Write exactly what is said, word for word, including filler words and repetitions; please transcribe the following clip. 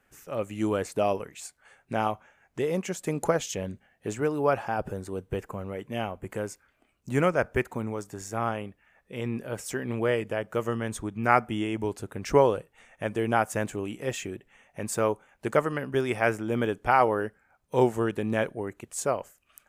of U S dollars. Now, the interesting question is really what happens with Bitcoin right now, because you know that Bitcoin was designed in a certain way that governments would not be able to control it, and they're not centrally issued. And so the government really has limited power over the network itself.